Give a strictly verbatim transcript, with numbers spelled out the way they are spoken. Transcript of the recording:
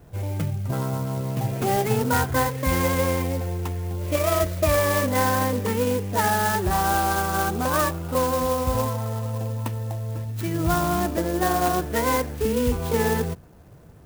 Terima kasih, Yesus dan beri selamatku. You are beloved teacher.